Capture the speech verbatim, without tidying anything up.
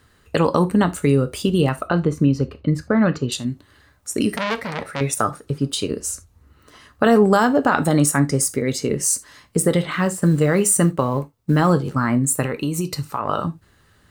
It'll open up for you a P D F of this music in square notation so that you can look at it for yourself if you choose. What I love about Veni Sancte Spiritus is that it has some very simple melody lines that are easy to follow.